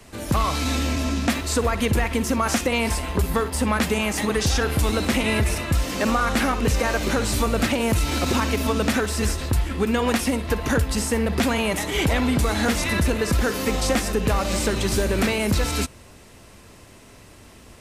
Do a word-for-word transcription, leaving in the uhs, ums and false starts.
Uh. So I get back into my stance, revert to my dance with a shirt full of pants. And my accomplice got a purse full of pants, a pocket full of purses, with no intent to purchase in the plans. And we rehearsed until it's perfect, just to dodge the searches of the man, just to